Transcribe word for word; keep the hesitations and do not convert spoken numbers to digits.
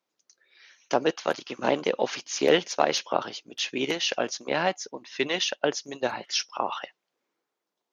Damit war die Gemeinde offiziell zweisprachig mit Schwedisch als Mehrheits- und Finnisch als Minderheitssprache.